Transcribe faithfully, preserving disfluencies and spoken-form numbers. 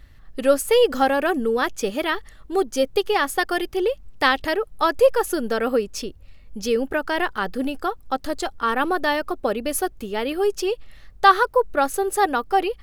ରୋଷେଇ ଘରର ନୂଆ ଚେହେରା ମୁଁ ଯେତିକି ଆଶା କରିଥିଲି ତା'ଠାରୁ ଅଧିକ ସୁନ୍ଦର ହୋଇଛି। ଯେଉଁ ପ୍ରକାର ଆଧୁନିକ ଅଥଚ ଆରାମଦାୟକ ପରିବେଶ ତିଆରି ହୋଇଛି, ତାହାକୁ ପ୍ରଶଂସା ନକରି